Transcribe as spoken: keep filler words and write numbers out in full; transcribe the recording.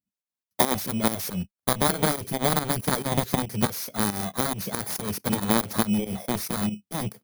Awesome, awesome. Uh, by the way, if you want to reach out, you're listening to this, uh, Orange Axel. It's been a long time in Horseland Incorporated.